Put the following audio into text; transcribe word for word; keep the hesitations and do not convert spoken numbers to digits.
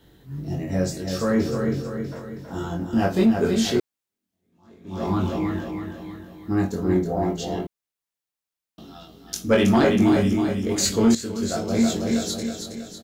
and it has the trailer. Um, and I think the shit on here. I'm gonna have to rewatch it. But it might be exclusive to that Laserdisc.